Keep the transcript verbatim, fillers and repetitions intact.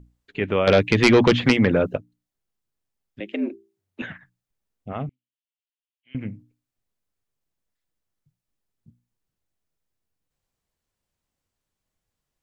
उसके द्वारा किसी को कुछ नहीं मिला था। लेकिन हाँ। हम्म।